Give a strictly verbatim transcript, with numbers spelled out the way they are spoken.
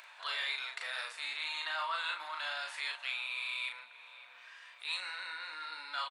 الكافرين والمنافقين. إن